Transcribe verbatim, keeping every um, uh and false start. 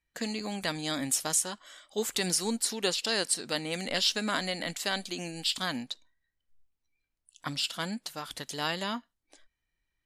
Kündigung Damien ins Wasser, ruft dem Sohn zu, das Steuer zu übernehmen, er schwimme an den entfernt liegenden Strand. Am Strand wartet Laila.